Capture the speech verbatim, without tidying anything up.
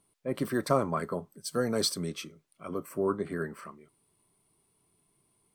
Thank you for your time, Michael. It's very nice to meet you. I look forward to hearing from you.